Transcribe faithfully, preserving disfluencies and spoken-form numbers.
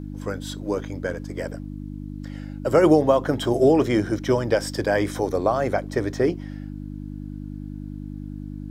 for us working better together. A very warm welcome to all of you who've joined us today for the live activity.